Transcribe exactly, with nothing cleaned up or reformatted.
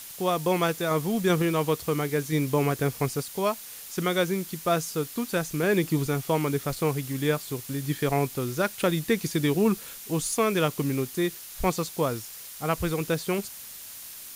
Quoi, bon matin à vous, bienvenue dans votre magazine Bon Matin Francescois. Ce magazine qui passe toute la semaine et qui vous informe de façon régulière sur les différentes actualités qui se déroulent au sein de la communauté francescoise. À la présentation,